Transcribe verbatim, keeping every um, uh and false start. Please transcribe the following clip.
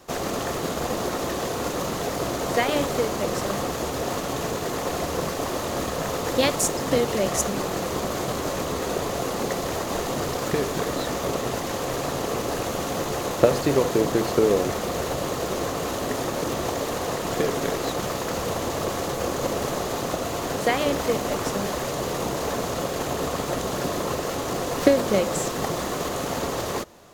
Sei euch Bildwechsel. Jetzt Bildwechsel. Bildwechsel. Lass dich auf Bildwechsel hören. Bildwechsel. Sei ein Bildwechsel. Bildwechsel.